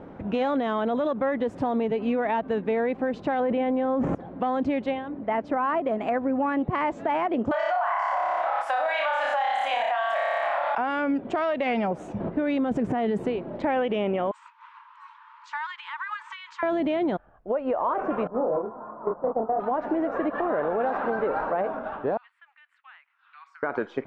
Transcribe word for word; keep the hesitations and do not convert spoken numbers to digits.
Gail now, and a little bird just told me that you were at the very first Charlie Daniels Volunteer Jam. That's right, and everyone passed that, including the last one. So who are you most excited to see in the concert? Um, Charlie Daniels. Who are you most excited to see? Charlie Daniels. Charlie, everyone's saying Charlie Daniels. What you ought to be doing is thinking about Watch Music City Quarter. What else can you do, right? Yeah. It's some good swag. Got to chicken.